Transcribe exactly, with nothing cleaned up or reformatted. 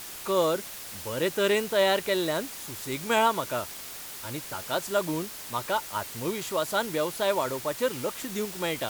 कर बरे तरेन तयार केल्ल्यान सुसेग मेळ्ळा म्हाका, आनी ताकाच लागून म्हाका आत्मविश्वासान वेवसाय वाडोवपाचेर लक्ष दिवंक मेळटा.